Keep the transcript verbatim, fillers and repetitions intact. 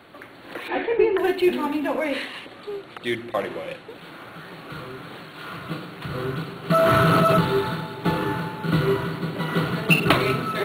I can be in the hood too, Tommy, don't worry. Dude, party boy.